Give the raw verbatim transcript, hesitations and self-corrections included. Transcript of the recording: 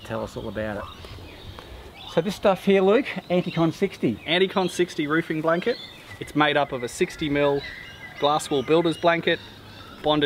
Tell us all about it. So this stuff here, Luke, Anticon sixty. Anticon sixty roofing blanket. It's made up of a sixty mil glass wool builder's blanket,